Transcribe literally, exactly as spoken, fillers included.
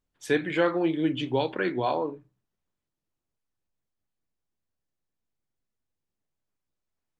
Sempre jogam de igual para igual, né?